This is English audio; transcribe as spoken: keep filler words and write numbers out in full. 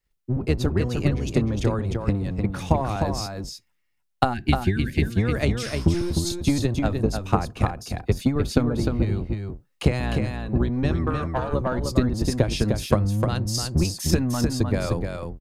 It's a really, it's a really interesting majority, majority opinion because, because uh, if you're, uh, if you're, if you're a, a true student, student of this of podcast, podcast, if you are somebody, somebody who, who can, can remember, remember all of our extended discussions, discussions from months, months, weeks and months, and months ago, ago